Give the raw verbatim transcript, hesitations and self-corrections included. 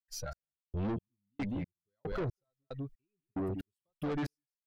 O lucro líquido é alcançado, entre outros fatores,